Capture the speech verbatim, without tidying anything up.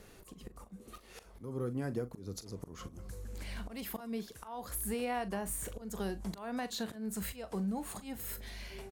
Herzlich willkommen. Доброго дня, дякую за це запрошення. Und ich freue mich auch sehr, dass unsere Dolmetscherin Sophia Onufriev